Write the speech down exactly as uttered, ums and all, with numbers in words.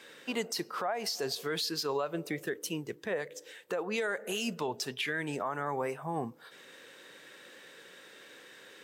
to Christ, as verses eleven through thirteen depict, that we are able to journey on our way home.